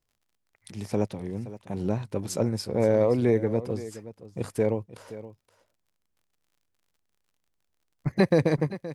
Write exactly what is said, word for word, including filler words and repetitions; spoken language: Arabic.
اللي ثلاث عيون؟ الله، طب اسألني سؤال، قول لي اجابات قصدي، اختيارات.